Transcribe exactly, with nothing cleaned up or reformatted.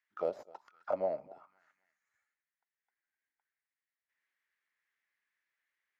Ghost Amande.